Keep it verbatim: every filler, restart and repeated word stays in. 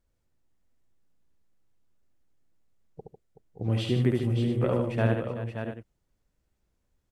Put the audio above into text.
وماشيين بيت ماشيين بقى ومش عارف.